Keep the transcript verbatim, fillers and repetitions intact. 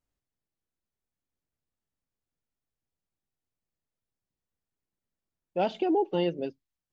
Eu acho que é montanhas mesmo.